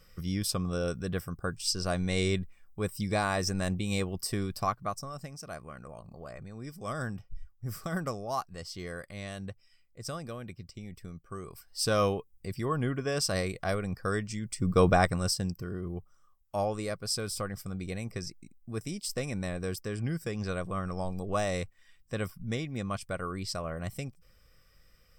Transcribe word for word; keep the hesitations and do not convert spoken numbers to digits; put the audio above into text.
review some of the, the different purchases I made with you guys, and then being able to talk about some of the things that I've learned along the way. I mean, we've learned we've learned a lot this year, and it's only going to continue to improve. So if you're new to this, I, I would encourage you to go back and listen through all the episodes starting from the beginning, because with each thing in there, there's there's new things that I've learned along the way that have made me a much better reseller. And I think